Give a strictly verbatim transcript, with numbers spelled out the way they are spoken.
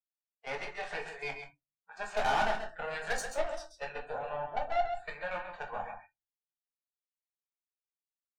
هي دي بتفرق في ايه؟ بتفرق على الترانزستورز اللي بتبقى موجوده في النانومتر الواحد.